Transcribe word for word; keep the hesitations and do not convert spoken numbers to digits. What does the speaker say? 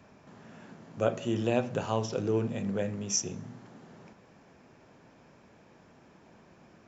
but he left the house alone and went missing.